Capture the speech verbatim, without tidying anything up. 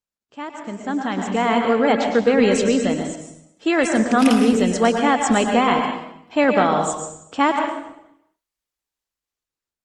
Cats can sometimes gag or retch for various reasons. Here are some common reasons why cats might gag. Hairballs. Cats